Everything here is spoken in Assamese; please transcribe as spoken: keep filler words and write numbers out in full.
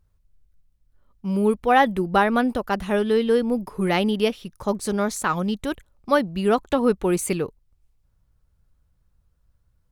মোৰ পৰা দুবাৰমান টকা ধাৰলৈ লৈ মোক ঘূৰাই নিদিয়া শিক্ষকজনৰ চাৱনিটোত মই বিৰক্ত হৈ পৰিছিলোঁ।